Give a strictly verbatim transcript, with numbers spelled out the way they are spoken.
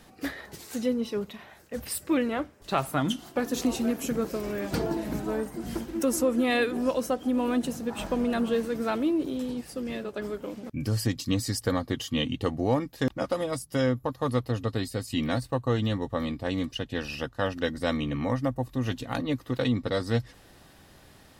Codziennie się uczę. Wspólnie. Czasem. Praktycznie się nie przygotowuję. Dosłownie w ostatnim momencie sobie przypominam, że jest egzamin i w sumie to tak wygląda. Dosyć niesystematycznie i to błąd. Natomiast podchodzę też do tej sesji na spokojnie, bo pamiętajmy przecież, że każdy egzamin można powtórzyć, a niektóre imprezy